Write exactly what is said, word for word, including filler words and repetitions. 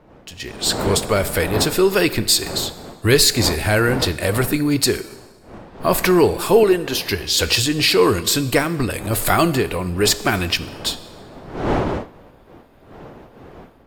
caused by a failure to fill vacancies. Risk is inherent in everything we do. After all, whole industries such as insurance and gambling are founded on risk management.